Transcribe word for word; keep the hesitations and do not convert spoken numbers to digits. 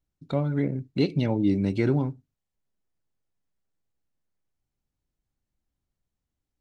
có ghét nhau gì này kia đúng không?